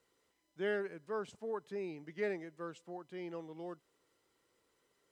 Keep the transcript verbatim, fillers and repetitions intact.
There at verse fourteen, beginning at verse fourteen on the Lord.